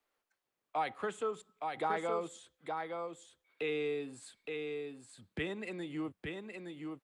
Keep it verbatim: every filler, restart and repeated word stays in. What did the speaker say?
All right, Christos all right, Giagos, Giagos is is been in the U been in the U